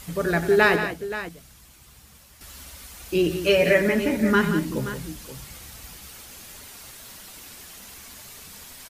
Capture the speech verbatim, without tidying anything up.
por la playa. Y eh, realmente es mágico.